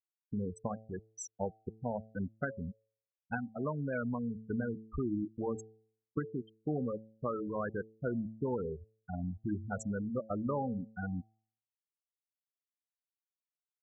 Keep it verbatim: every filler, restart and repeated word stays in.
cyclists of the past and present, and along there among the merry crew was British former pro rider Tony Doyle, um, who has an, a long and